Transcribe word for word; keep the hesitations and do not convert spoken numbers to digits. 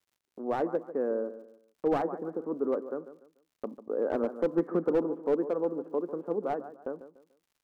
وعايزك هو عايزك ان انت ترد دلوقتي، فاهم؟ طب انا اتصل بيك وانت برضه مش فاضي، فانا برضه مش فاضي، فمش هرد عادي، فاهم؟